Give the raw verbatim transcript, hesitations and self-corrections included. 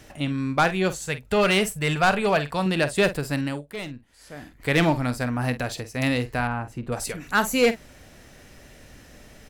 en varios sectores del barrio Balcón de la ciudad, esto es en Neuquén. Sí. Queremos conocer más detalles ¿eh? de esta situación. Así es.